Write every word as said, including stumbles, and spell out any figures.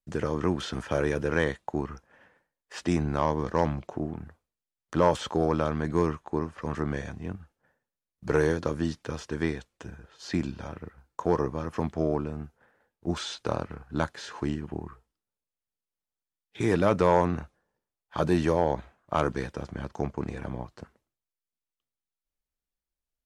av rosenfärgade räkor, stinna av romkorn, glasskålar med gurkor från Rumänien, bröd av vitaste vete, sillar, korvar från Polen, ostar, laxskivor. Hela dagen hade jag arbetat med att komponera maten.